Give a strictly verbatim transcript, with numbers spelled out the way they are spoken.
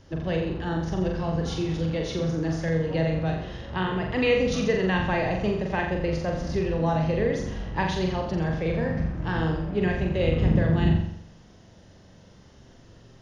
the plate. Um, some of the calls that she usually gets, she wasn't necessarily getting. But, um, I, I mean, I think she did enough. I, I think the fact that they substituted a lot of hitters actually helped in our favor. Um, you know, I think they had kept their lineup